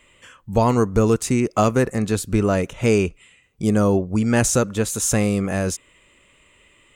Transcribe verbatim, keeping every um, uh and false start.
vulnerability of it and just be like, hey, you know, we mess up just the same as